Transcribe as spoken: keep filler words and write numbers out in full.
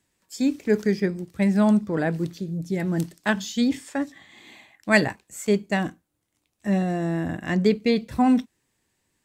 article que je vous présente pour la boutique Diamond Archive. Voilà, c'est un, euh, un D P trente